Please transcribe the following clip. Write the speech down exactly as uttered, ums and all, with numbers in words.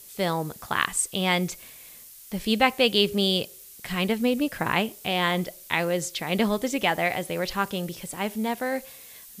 film class. And the feedback they gave me kind of made me cry. And I was trying to hold it together as they were talking because I've never